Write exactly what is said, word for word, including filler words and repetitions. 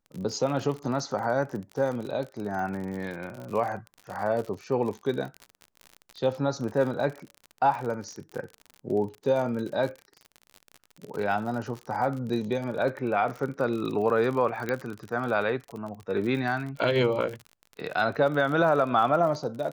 بس انا شفت ناس في حياتي بتعمل اكل يعني. الواحد في حياته في شغله في كده شاف ناس بتعمل اكل احلى من الستات، وبتعمل اكل. يعني انا شفت حد بيعمل اكل، عارف انت الغريبه والحاجات اللي بتتعمل على العيد، كنا مغتربين يعني. ايوه ايوه. انا كان بيعملها، لما عملها ما صدقت